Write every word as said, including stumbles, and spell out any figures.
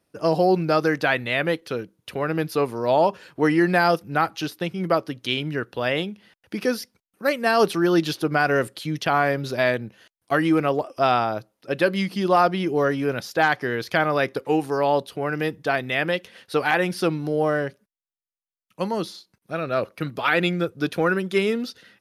a whole nother dynamic to tournaments overall, where you're now not just thinking about the game you're playing, because right now it's really just a matter of queue times and are you in a uh, a W Q lobby or are you in a stacker is kind of like the overall tournament dynamic. So adding some more, almost, I don't know, combining the, the tournament games